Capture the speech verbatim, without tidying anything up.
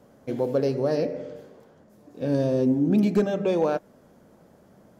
boobu ba léegi waaye mi ngi gën a doy waar